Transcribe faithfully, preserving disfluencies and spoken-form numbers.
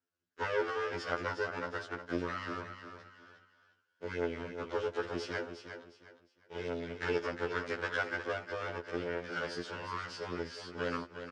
Esa es la zona perspectiva, un poco superficial, que le tampoco entiende grande cuanto a lo que a veces uno hace, es bueno,